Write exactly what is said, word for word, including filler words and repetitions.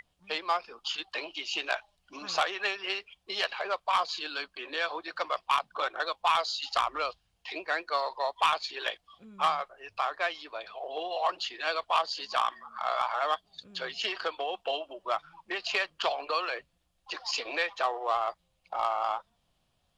起碼條柱頂住先啦，唔使呢啲啲人喺個巴士裏邊咧，好似今日八個人喺個巴士站度挺緊個個巴士嚟，嗯、啊！大家以為好安全喺個巴士站，係係嘛？隨之佢冇保護㗎，呢車撞到嚟，直情咧就啊啊